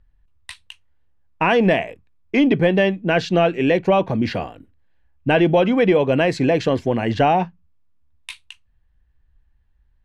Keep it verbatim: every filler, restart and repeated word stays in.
I N E C, Independent National Electoral Commission, na the body wey dey organize elections for Naija.